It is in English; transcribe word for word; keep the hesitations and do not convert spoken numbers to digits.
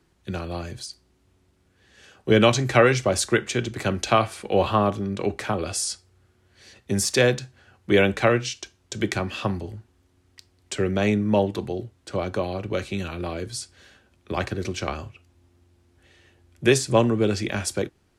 in our lives. We are not encouraged by Scripture to become tough or hardened or callous. Instead, we are encouraged to become humble, to remain moldable to our God working in our lives like a little child. This vulnerability aspect